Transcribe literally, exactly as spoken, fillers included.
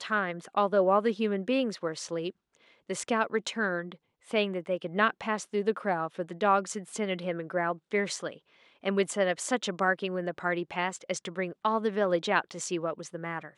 times, although all the human beings were asleep, the scout returned, saying that they could not pass through the crowd, for the dogs had scented him and growled fiercely, and would set up such a barking when the party passed as to bring all the village out to see what was the matter.